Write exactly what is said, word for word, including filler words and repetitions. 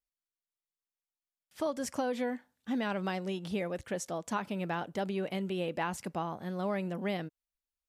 Full disclosure, I'm out of my league here with Crystal talking about W N B A basketball and lowering the rim.